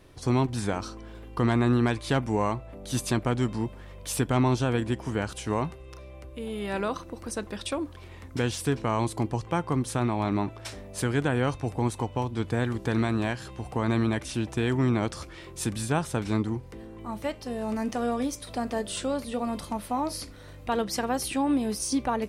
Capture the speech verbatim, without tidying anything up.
comportement bizarre, comme un animal qui aboie, qui se tient pas debout, qui sait pas manger avec des couverts, tu vois. Et alors, pourquoi ça te perturbe ? Ben je sais pas, on se comporte pas comme ça normalement. C'est vrai d'ailleurs pourquoi on se comporte de telle ou telle manière, pourquoi on aime une activité ou une autre. C'est bizarre, ça vient d'où ? En fait, euh, on intériorise tout un tas de choses durant notre enfance, par l'observation, mais aussi par l'expérience.